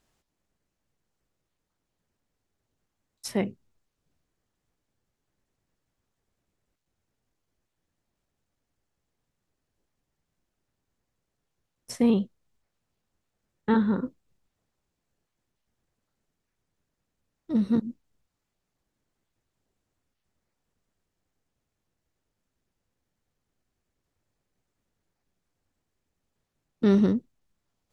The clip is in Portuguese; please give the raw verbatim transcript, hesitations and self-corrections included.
Sei. Sim. Aham. Uhum. Uhum.